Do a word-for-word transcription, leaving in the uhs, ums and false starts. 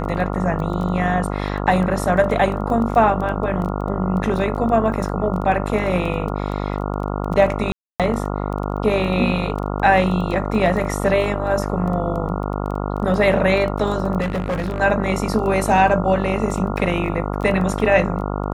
venden artesanías, hay un restaurante, hay un Confama, bueno, un, incluso hay un Confama que es como un parque de, de actividades, que hay actividades extremas como, no sé, retos donde te pones un arnés y subes árboles, es increíble, tenemos que ir a eso.